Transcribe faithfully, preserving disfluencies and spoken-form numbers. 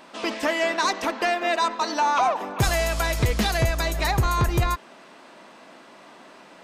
पिछे ना छड्डे मेरा पल्ला करे बैठे करे बैठे मारिया।